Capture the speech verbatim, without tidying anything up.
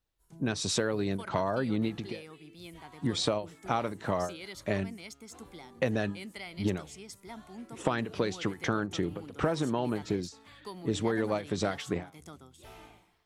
necessarily in the car. You need to get yourself out of the car and and then, you know, find a place to return to. But the present moment is is where your life is actually happening.